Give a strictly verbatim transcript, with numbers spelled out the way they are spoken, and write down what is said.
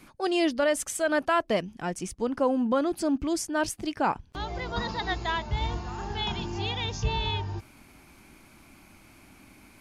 Unii își doresc sănătate, alții spun că un bănuț în plus n-ar strica. În primul rând sănătate, fericire și